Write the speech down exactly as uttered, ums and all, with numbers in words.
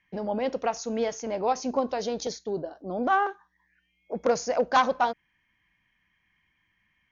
no momento para assumir esse negócio enquanto a gente estuda. Não dá. O, processo, o carro está